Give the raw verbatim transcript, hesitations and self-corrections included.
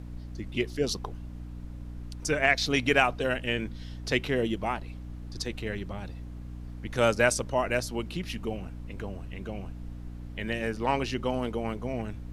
to get physical, to actually get out there and take care of your body, to take care of your body, because that's the part, that's what keeps you going and going and going. And as long as you're going, going, going,